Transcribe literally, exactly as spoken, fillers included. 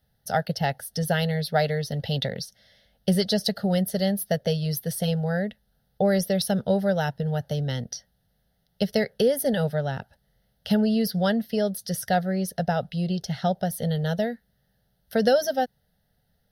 architects, designers, writers, and painters. Is it just a coincidence that they use the same word, or is there some overlap in what they meant? If there is an overlap, can we use one field's discoveries about beauty to help us in another? For those of us